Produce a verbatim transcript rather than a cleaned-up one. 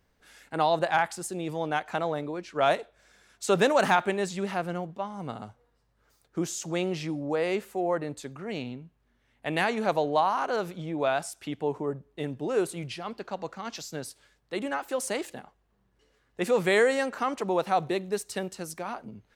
and all of the axis and evil and that kind of language, right? So then what happened is you have an Obama who swings you way forward into green, and now you have a lot of U S people who are in blue, so you jumped a couple consciousness. They do not feel safe now. They feel very uncomfortable with how big this tent has gotten.